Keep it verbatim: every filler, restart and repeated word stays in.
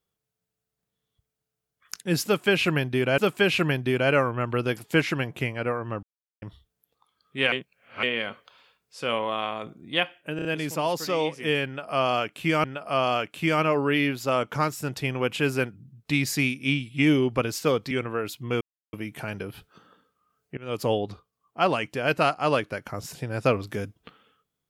It's the fisherman dude. I, the fisherman dude. I don't remember. The fisherman king. I don't remember. Yeah. Yeah. yeah. So, uh, yeah. And then this he's also in uh, Keanu, uh, Keanu Reeves' uh, Constantine, which isn't D C E U, but it's still a D universe movie, kind of. Even though it's old. I liked it. I thought I liked that Constantine. I thought it was good.